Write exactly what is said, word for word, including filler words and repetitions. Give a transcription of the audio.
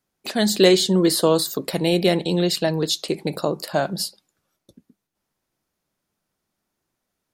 Translation resource for Canadian English language technical terms.